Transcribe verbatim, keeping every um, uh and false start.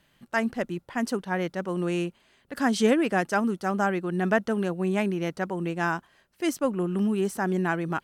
တိုင်းဖက်ပြီးဖမ်းချုပ်ထားတဲ့ဓာတ်ပုံတွေတခါရဲတွေကចောင်းသူចောင်းသားတွေကိုနံပါတ်တုံးနဲ့ဝင်ရိုက်နေတဲ့ဓာတ်ပုံတွေက Facebook လိုလူမှုရေးစာမျက်နှာတွေမှာ